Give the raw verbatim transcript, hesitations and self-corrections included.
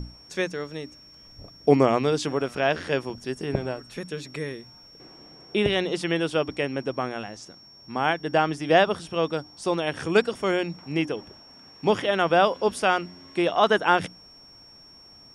Twitter of niet? Onder andere, ze worden vrijgegeven op Twitter inderdaad. Twitter is gay. Iedereen is inmiddels wel bekend met de banga-lijsten. Maar de dames die we hebben gesproken stonden er gelukkig voor hun niet op. Mocht je er nou wel op staan, kun je altijd aangeven